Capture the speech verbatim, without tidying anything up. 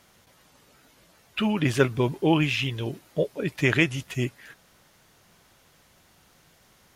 Tous les albums originaux ont été réédités.